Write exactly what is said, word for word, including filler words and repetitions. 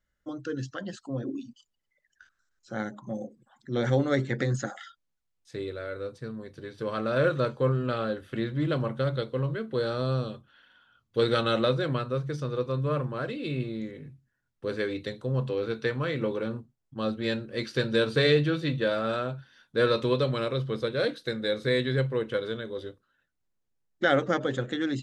montón en España, es como de, uy, o sea, como lo deja uno de qué pensar. Sí, la verdad sí es muy triste. Ojalá de verdad con la, el frisbee, la marca de acá de Colombia, pueda pues ganar las demandas que están tratando de armar y pues eviten como todo ese tema y logren más bien extenderse ellos y ya de verdad tuvo tan buena respuesta ya, extenderse ellos y aprovechar ese negocio. Claro, para aprovechar que ellos le